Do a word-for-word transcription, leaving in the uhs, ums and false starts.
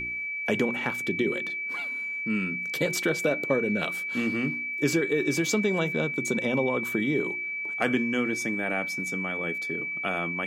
I don't have to do it. Mm. Can't stress that part enough. Mm-hmm. Is there is there something like that that's an analog for you? I've been noticing that absence in my life too. Um, my